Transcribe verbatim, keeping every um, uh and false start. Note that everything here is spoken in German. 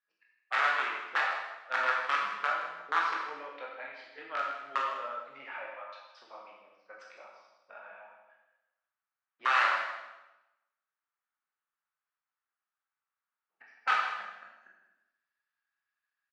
Ah, ne, klar. Äh, für mich war 'n Osterurlaub dann eigentlich immer nur, äh, in die Heimat zur Familie, ganz klar. Daher ja.